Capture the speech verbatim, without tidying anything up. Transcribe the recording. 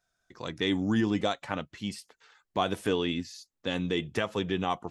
Like they really got kind of pieced by the Phillies. Then they definitely did not